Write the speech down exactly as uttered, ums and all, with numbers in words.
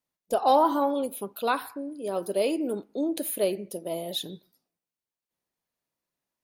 De ôfhanneling fan klachten jout reden om ûntefreden te wêzen.